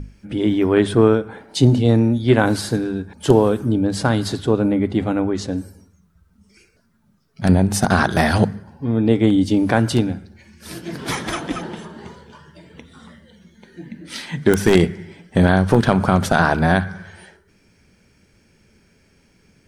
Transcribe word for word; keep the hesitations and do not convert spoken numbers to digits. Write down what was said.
别以为说今天依然是做你们上一次做的那个地方的卫生。อันนั้นสะอาดแล้ว。嗯，那个已经干净了。ดูสิเห็นไหมพวกทำความสะอาดนะ